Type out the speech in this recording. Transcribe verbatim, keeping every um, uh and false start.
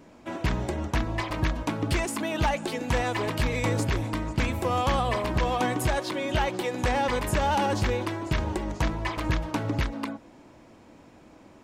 Kiss me like you never kissed me before, boy. Touch me like you never touched me.